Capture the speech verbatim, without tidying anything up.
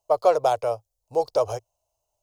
पकडबाट मुक्त भए।